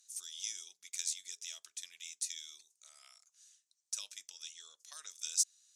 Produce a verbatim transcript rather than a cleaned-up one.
for you because you get the opportunity to uh, tell people that you're a part of this.